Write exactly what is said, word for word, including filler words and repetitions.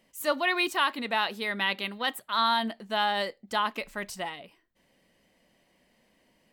So what are we talking about here, Megan? What's on the docket for today?